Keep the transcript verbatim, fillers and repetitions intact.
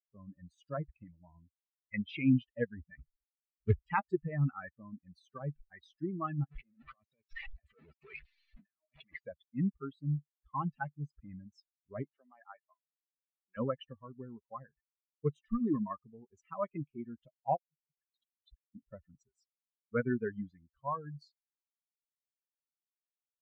iPhone and Stripe came along and changed everything. With Tap to Pay on iPhone and Stripe, I streamlined my payment process effortlessly. Now I can accept in-person, contactless payments right from my iPhone. No extra hardware required. What's truly remarkable is how I can cater to all customers' preferences, whether they're using cards,